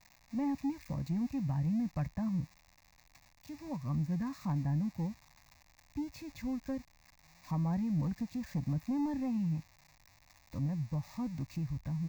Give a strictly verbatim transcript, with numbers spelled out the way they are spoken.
میں اپنے فوجیوں کے بارے میں پڑھتا ہوں کہ وہ غمزدہ خاندانوں کو پیچھے چھوڑ کر ہمارے ملک کی خدمت میں مر رہے ہیں تو میں بہت دکھی ہوتا ہوں۔